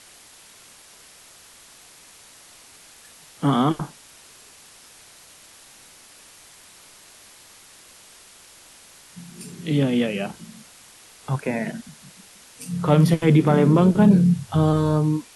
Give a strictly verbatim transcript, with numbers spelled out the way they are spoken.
Heeh. Iya iya iya. Oke. Kalau misalnya di Palembang kan em,